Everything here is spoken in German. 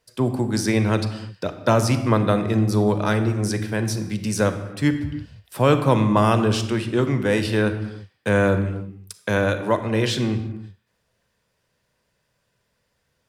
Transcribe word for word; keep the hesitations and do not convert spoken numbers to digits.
Doku gesehen hat, da, da sieht man dann in so einigen Sequenzen, wie dieser Typ vollkommen manisch durch irgendwelche ähm, äh, Rock Nation